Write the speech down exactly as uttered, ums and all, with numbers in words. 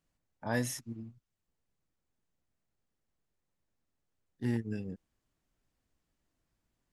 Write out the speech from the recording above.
I see. Iya.